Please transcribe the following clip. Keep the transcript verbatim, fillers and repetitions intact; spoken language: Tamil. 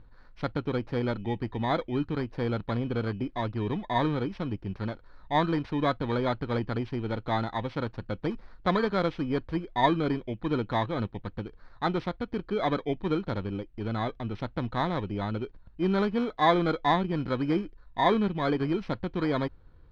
சட்டத்துறை செயலர் கோபிகுமார், உள்துறை செயலர் பனீந்திர ரெட்டி ஆகியோரும் ஆளுநரை சந்திக்கின்றனர். ஆன்லைன் சூதாட்ட விளையாட்டுகளை தடை செய்வதற்கான அவசர சட்டத்தை தமிழக அரசு இயற்றி ஆளுநரின் ஒப்புதலுக்காக அனுப்பப்பட்டது. அந்த சட்டத்திற்கு அவர் ஒப்புதல் தரவில்லை. இதனால் அந்த சட்டம் காலாவதியானது. இந்நிலையில் ஆளுநர் ஆர் என் ரவியை ஆளுநர் மாளிகையில் சட்டத்துறை அமை